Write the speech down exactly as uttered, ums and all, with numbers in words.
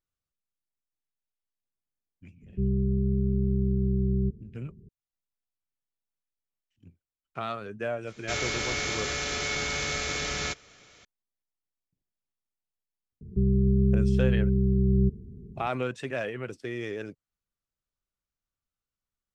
Yo- Ah, ya, ya tenía todo construido. En serio. Ah, no, chica, ahí, pero sí, el